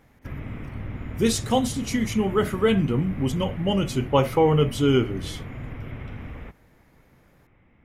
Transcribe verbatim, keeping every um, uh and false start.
This constitutional referendum was not monitored by foreign observers.